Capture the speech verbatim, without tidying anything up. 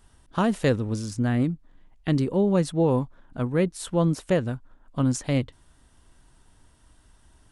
Highfeather was his name, and he always wore a red swan's feather on his head.